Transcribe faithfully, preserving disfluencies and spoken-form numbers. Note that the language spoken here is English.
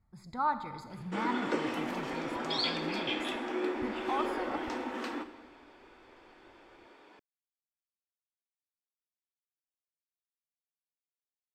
was Dodgers as manager of the baseball and Knicks, but also